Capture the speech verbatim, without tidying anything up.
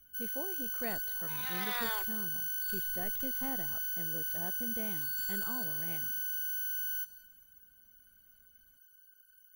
Before he crept from the end of his tunnel, he stuck his head out and looked up and down and all around.